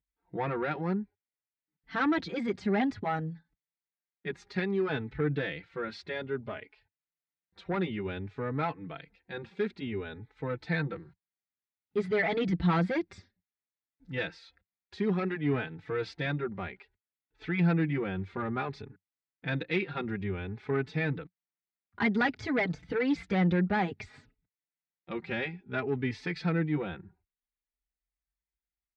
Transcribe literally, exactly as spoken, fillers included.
Want to rent one? How much is it to rent one? It's ten yuan per day for a standard bike, twenty yuan for a mountain bike, and fifty yuan for a tandem. Is there any deposit? Yes, two hundred yuan for a standard bike, three hundred yuan for a mountain, and eight hundred yuan for a tandem. I'd like to rent three standard bikes. Okay, that will be six hundred yuan.